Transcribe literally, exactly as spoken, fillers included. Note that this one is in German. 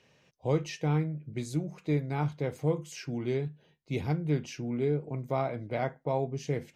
Holstein besuchte nach der Volksschule die Handelsschule und war im Bergbau beschäftigt.